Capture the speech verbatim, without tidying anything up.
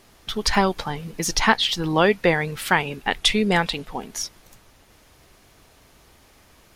The tailplane is attached to the load-bearing frame at two mounting points.